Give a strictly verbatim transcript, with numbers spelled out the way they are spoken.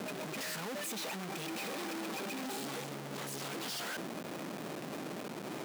und kraut sich am Deckel.